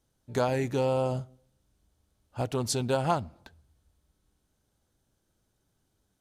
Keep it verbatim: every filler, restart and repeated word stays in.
Geiger hat uns in der Hand.